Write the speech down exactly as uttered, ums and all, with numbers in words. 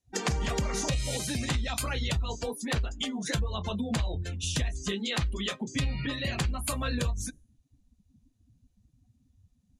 Я прошел полземли, я проехал полсвета, и уже было подумал, счастья нету. Я купил билет на самолет.